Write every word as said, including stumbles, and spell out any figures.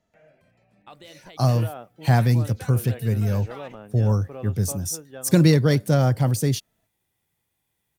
of having the perfect video for your business. It's going to be a great uh, conversation.